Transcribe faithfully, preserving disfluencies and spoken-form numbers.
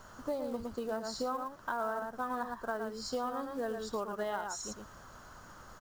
de investigación abarcan las tradiciones del sur de Asia.